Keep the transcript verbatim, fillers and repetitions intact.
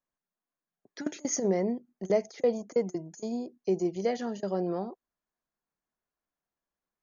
Toutes les semaines, l'actualité de Die et des villages environnants.